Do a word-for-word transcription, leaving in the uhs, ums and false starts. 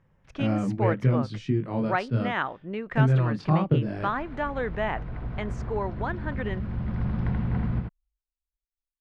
King's um, Sportsbook. To shoot, all that right stuff. Now, new customers can make a that, five dollar bet and score one hundred